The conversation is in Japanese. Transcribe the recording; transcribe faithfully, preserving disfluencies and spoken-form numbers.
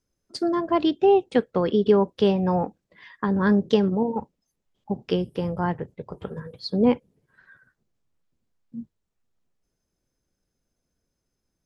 つながりで、ちょっと医療系の、あの案件もご経験があるってことなんですね。